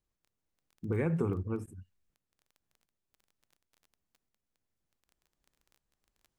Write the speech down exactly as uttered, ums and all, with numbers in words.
بجد ولا بتهزر؟